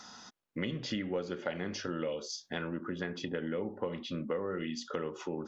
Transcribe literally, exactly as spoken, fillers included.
Minty was a financial loss and represented a low point in Bowery's colorful